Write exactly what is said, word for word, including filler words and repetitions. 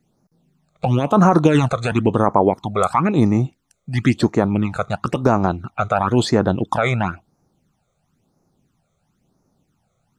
Penguatan harga yang terjadi beberapa waktu belakangan ini dipicu kian meningkatnya ketegangan antara Rusia dan Ukraina.